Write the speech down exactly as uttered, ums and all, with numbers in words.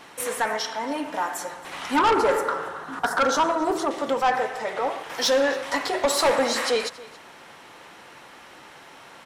za mieszkanie i pracę. Ja mam dziecko. Oskarżony nie wziął pod uwagę tego, że takie osoby z dziećmi